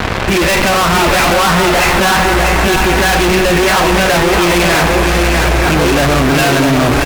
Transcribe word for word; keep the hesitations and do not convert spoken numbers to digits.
ذكرها بعض أهل الأحكام في كتابه الذي أرسله إلينا. الحمد لله رب العالمين.